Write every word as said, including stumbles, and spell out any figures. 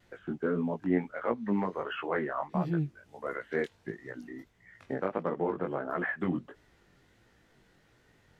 السنتين الماضيين غض النظر شوي عن بعض الممارسات يلي يعني تعتبر بوردر لاين على الحدود